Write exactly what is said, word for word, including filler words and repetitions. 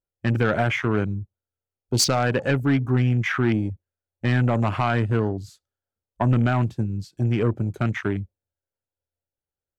and their Asherim, beside every green tree, and on the high hills, on the mountains in the open country.